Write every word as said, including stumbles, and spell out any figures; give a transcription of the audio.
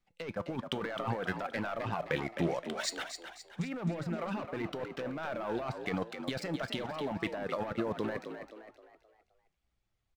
Eikä kulttuuria rahoiteta enää rahapelituotoista. Viime vuosina rahapelituotteen määrä on laskenut ja sen takia vallanpitäjät ovat joutuneet